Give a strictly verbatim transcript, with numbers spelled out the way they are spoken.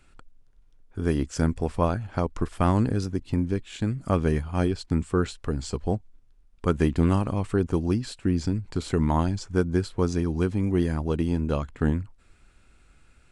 They exemplify how profound is the conviction of a highest and first principle, but they do not offer the least reason to surmise that this was a living reality in doctrine.